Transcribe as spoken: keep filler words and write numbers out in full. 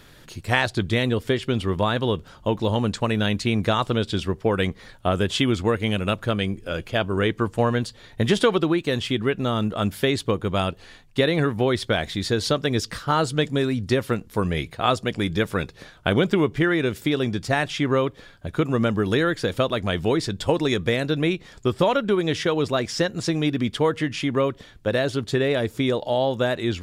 Cast of Daniel Fishman's revival of Oklahoman twenty nineteen. Gothamist is reporting uh, that she was working on an upcoming uh, cabaret performance. And just over the weekend, she had written on, on Facebook about getting her voice back. She says, something is cosmically different for me, cosmically different. I went through a period of feeling detached, she wrote. I couldn't remember lyrics. I felt like my voice had totally abandoned me. The thought of doing a show was like sentencing me to be tortured, she wrote. But as of today, I feel all that is